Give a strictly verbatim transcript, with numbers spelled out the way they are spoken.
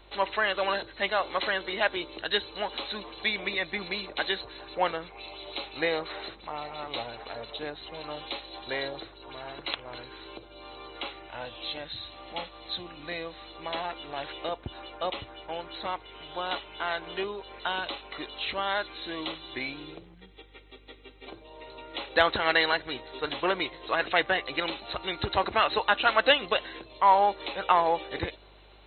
my friends. I want to hang out with my friends, be happy. I just want to be me and do me. I just want to live my life. I just want to live my life. I just want to live my life up, up on top. What I knew I could try to be. Downtown ain't like me, so they bullied me, so I had to fight back and get them something to talk about. So I tried my thing, but all in all, it didn't.